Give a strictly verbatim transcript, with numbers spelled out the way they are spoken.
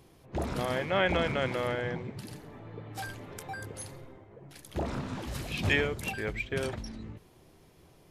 Nein, nein, nein, nein, nein. Stirb, stirb, stirb.